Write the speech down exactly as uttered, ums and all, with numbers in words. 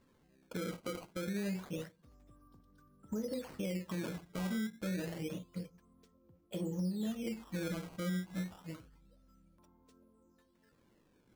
pero pertenece, puede ser como estar en Tenerife, en una exploración social.